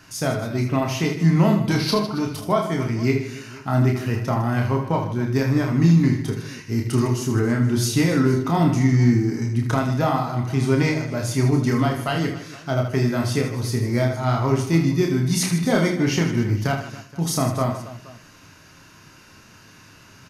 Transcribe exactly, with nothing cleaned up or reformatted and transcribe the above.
Ça va déclencher une onde de choc le trois février en décrétant un report de dernière minute. Et toujours sur le même dossier, le camp du, du candidat emprisonné Bassirou Diomaye Faye à la présidentielle au Sénégal a rejeté l'idée de discuter avec le chef de l'État pour s'entendre.